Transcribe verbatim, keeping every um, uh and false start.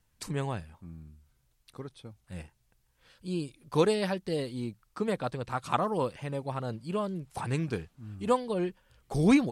투명화예요. 음. 그렇죠. 예. 이 거래할 때 이 금액 같은 거 다 가로로 해내고 하는 이런 관행들 음. 이런 걸 거의